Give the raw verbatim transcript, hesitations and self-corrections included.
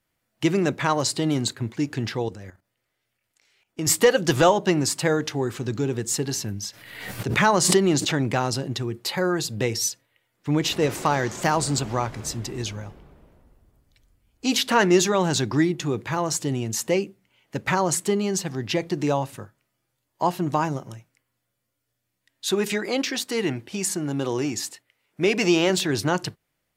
giving the Palestinians complete control there. Instead of developing this territory for the good of its citizens, the Palestinians turned Gaza into a terrorist base from which they have fired thousands of rockets into Israel. Each time Israel has agreed to a Palestinian state, the Palestinians have rejected the offer, often violently. So if you're interested in peace in the Middle East, maybe the answer is not to